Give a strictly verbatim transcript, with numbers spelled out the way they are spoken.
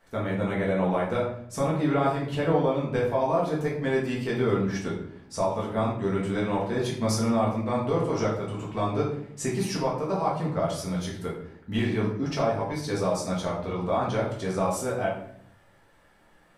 Meydana gelen olayda sanık İbrahim Keloğlan'ın defalarca tekmelediği kedi ölmüştü. Saldırgan görüntülerin ortaya çıkmasının ardından dört Ocak'ta tutuklandı, sekiz Şubat'ta da hakim karşısına çıktı. bir yıl üç ay hapis cezasına çarptırıldı ancak cezası er